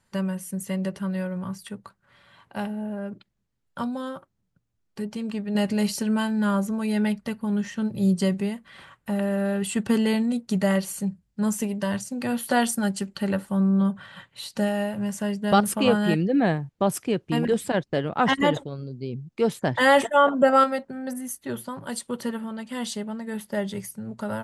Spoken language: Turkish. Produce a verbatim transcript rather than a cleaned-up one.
demezsin. Seni de tanıyorum az çok. Ee, ama dediğim gibi netleştirmen lazım. O yemekte konuşun iyice bir. Ee, şüphelerini gidersin. Nasıl gidersin? Göstersin açıp telefonunu, işte mesajlarını Baskı falan. yapayım değil mi? Baskı yapayım. Evet. Göster telefonu. Aç Eğer telefonunu diyeyim. Göster. eğer şu an devam etmemizi istiyorsan açıp o telefondaki her şeyi bana göstereceksin. Bu kadar